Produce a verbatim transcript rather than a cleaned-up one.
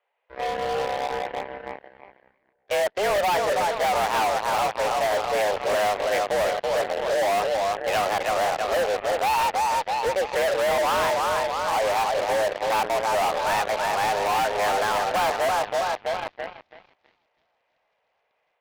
If you would like to discover how healthy Caspians live before the Civil War, you don't have to rent a movie for that. You can see it real live. All you have to do is travel to a lavish landlord near Mount Pleasant.